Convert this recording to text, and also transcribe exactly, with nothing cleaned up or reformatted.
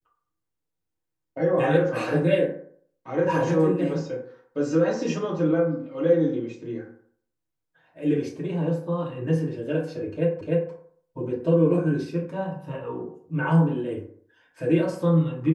ايوه يعني عارفها عارفها. حاجات عارفها حاجات شنط اللي دي احنا بس. بس بحس شنط اللاب قليل اللي بيشتريها. اللي بيشتريها يا اسطى الناس اللي شغاله في شركات كات، وبيضطروا يروحوا للشركه فمعاهم اللاب. فدي اصلا